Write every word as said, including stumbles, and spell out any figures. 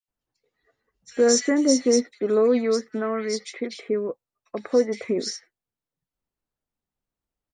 The sentences below use non-restrictive appositives.